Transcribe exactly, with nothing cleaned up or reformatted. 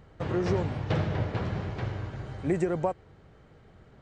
Напряженно. Лидеры бат...